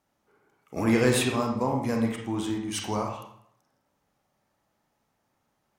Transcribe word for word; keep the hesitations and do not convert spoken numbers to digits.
On lirait sur un banc bien exposé du square.